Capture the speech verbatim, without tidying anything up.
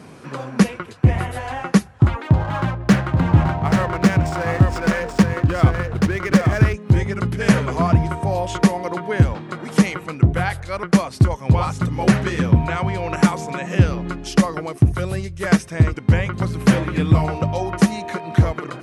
I heard my nana say, yo, the bigger the headache, bigger the pill. The harder you fall, stronger the will. We came from the back of the bus, talking watch the mobile. Now we own a house on the hill. Struggle went from filling your gas tank. The bank wasn't filling your loan. The O T couldn't cover the